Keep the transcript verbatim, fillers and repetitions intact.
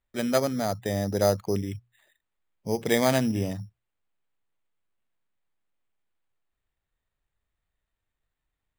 वृंदावन में आते हैं विराट कोहली। वो प्रेमानंद जी हैं।